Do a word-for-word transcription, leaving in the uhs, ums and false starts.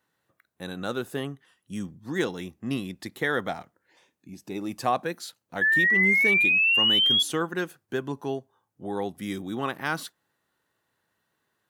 And another thing you really need to care about. These daily topics are keeping you thinking from a conservative biblical worldview. We want to ask